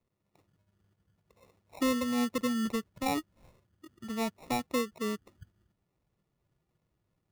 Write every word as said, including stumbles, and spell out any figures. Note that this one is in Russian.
Фильм «Грин Репей», двадцатый год.